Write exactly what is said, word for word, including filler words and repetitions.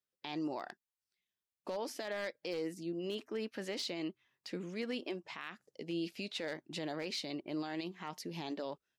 and more. Goalsetter is uniquely positioned to really impact the future generation in learning how to handle